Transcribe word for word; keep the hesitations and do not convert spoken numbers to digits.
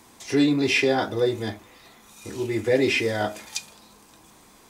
Extremely sharp, believe me. It will be very sharp.